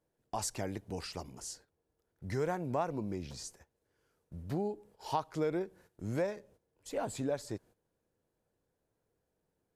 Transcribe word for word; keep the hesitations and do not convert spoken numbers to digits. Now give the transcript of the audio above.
askerlik borçlanması. Gören var mı mecliste? Bu hakları ve siyasiler seçiyor.